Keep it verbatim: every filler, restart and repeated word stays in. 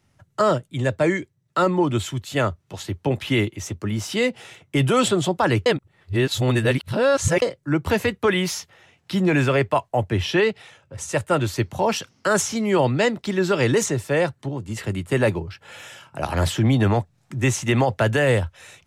Un, il n'a pas eu un mot de soutien pour ses pompiers et ses policiers. Et deux, ce ne sont pas les M. Et son édalitre, c'est le préfet de police, qui ne les aurait pas empêchés, certains de ses proches insinuant même qu'il les aurait laissés faire pour discréditer la gauche. Alors l'insoumis ne manque décidément pas d'air,